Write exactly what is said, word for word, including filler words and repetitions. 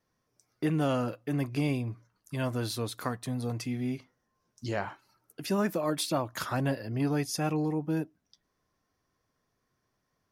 in the in the game, you know, there's those cartoons on T V. Yeah. I feel like the art style kind of emulates that a little bit.